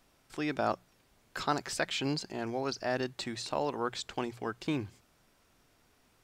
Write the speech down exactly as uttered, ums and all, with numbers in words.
about conic sections and what was added to SOLIDWORKS twenty fourteen.